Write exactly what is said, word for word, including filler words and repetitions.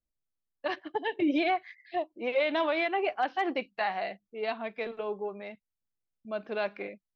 ये ये ना वही है ना कि असर दिखता है यहाँ के लोगों में, मथुरा के।